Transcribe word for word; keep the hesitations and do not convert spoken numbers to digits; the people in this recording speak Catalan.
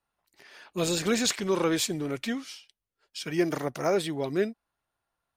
Les esglésies que no rebessin donatius serien reparades igualment.